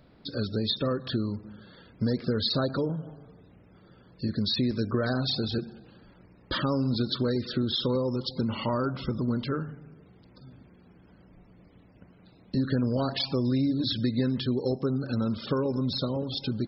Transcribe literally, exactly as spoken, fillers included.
As they start to make their cycle, you can see the grass as it pounds its way through soil that's been hard for the winter. You can watch the leaves begin to open and unfurl themselves to